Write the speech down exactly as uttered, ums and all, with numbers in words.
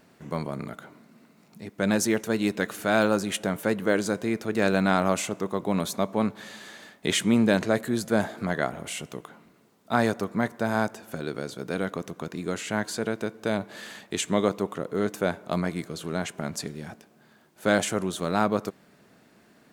vannak. Éppen ezért vegyétek fel az Isten fegyverzetét, hogy ellenállhassatok a gonosz napon, és mindent leküzdve megállhassatok. Álljatok meg tehát, felövezve derekatokat igazság szeretettel, és magatokra öltve a megigazulás páncélját. Felsarúzva lábatok,